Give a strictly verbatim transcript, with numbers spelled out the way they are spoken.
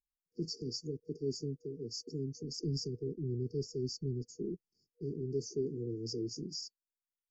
It has reputation for its country's insider in United States military and industry organizations.